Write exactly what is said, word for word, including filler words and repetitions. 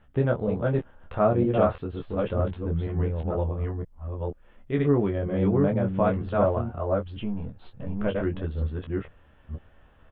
Dinatling Tari justice is such as the memory of all. Everywhere may magnified Stella, a life's genius, and patriotism is